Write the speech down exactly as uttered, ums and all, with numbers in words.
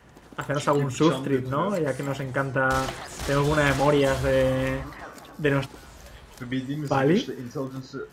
hacernos algún subtrip, ¿no? Ya que nos encanta, tengo algunas memorias de, de los... ¿Vale?